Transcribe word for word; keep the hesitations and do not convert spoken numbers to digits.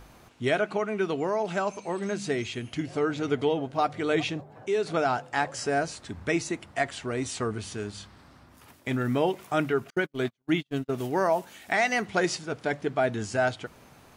Yet, according to the World Health Organization, two-thirds of the global population is without access to basic X-ray services. In remote, underprivileged regions of the world and in places affected by disaster,